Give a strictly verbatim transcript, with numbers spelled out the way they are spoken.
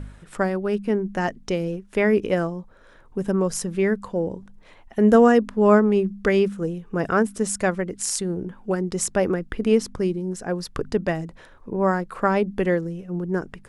for I awakened that day very ill with a most severe cold, and though I bore me bravely, my aunts discovered it soon, when, despite my piteous pleadings, I was put to bed, where I cried bitterly and would not be